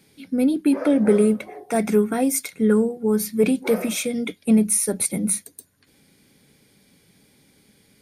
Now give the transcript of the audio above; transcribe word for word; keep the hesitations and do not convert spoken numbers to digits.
Many people believed that the revised law was very deficient in its substance.